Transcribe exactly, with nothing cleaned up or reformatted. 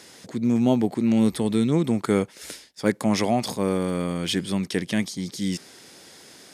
Beaucoup de mouvements, beaucoup de monde autour de nous. Donc, euh, c'est vrai que quand je rentre, euh, j'ai besoin de quelqu'un qui... qui